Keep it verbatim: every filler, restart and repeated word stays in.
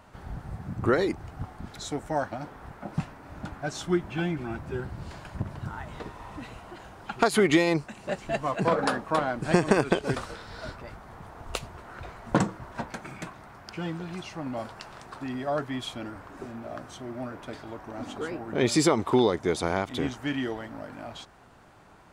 Great. So far, huh? That's Sweet Jane right there. Hi. Hi, Sweet Jane. She's my partner in crime. Hang on to this, Sweet. Okay. Jane, he's from uh, the R V Center, and uh, so we wanted to take a look around. So great. When you see something cool like this, I have to. He's videoing right now.